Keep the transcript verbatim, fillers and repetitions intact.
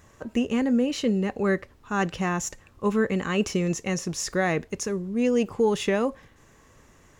the Animation Network podcast over in iTunes and subscribe. It's a really cool show.